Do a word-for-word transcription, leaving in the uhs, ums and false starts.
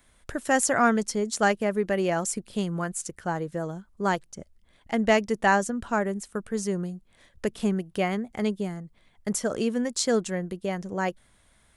Professor Armitage, like everybody else who came once to Cloudy Villa, liked it, and begged a thousand pardons for presuming, but came again and again, until even the children began to like